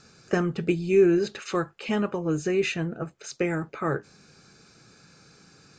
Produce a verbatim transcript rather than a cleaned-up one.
them to be used for cannibalization of spare part.